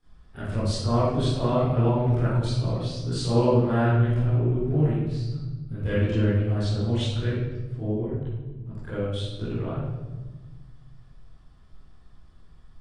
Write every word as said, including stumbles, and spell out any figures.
And from star to star along the track of stars, the soul of man may travel with more ease, and there the journey lies no more straight forward, but curves to the right.